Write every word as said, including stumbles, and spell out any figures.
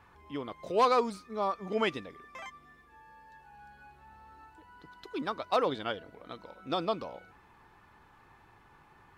ようなコアがうがうごめいてんだけど。特になんかあるわけじゃないよね、これ。なんか、な、なんだ